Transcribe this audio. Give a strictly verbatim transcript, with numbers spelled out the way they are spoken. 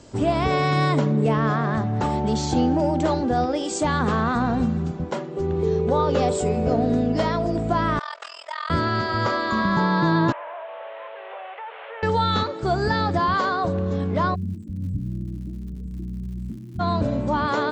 天涯，你心目中的理想，我也许永远无法抵达。失望和唠叨让融化。